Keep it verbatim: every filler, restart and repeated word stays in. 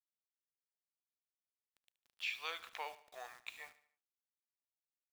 Человек-паук гонки.